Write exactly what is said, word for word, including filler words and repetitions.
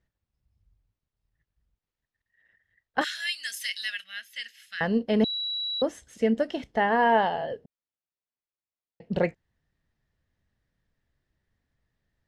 Ay, no sé, la verdad, ser fan en estos siento que está